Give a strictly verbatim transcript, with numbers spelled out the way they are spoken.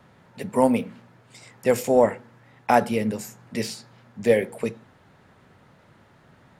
the bromine. Therefore, at the end of this very quick